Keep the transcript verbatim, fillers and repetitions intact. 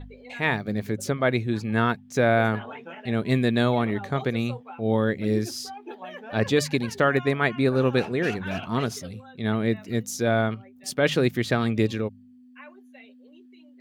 have. And if it's somebody who's not, uh, you know, in the know on your company or is uh, just getting started, they might be a little bit leery of that. Honestly, you know, it, it's um, especially if you're selling digital